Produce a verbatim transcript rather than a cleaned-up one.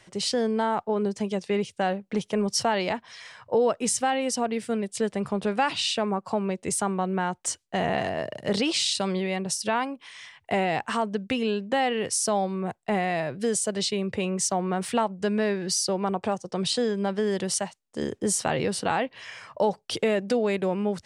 till Kina, och nu tänker jag att vi riktar blicken mot Sverige. Och i Sverige så har det ju funnits en liten kontrovers som har kommit i samband med att eh, Rish, som ju är en restaurang, eh, hade bilder som eh, visade Xi Jinping som en fladdermus, och man har pratat om Kina-viruset i, i Sverige och sådär. Och eh, då är då mot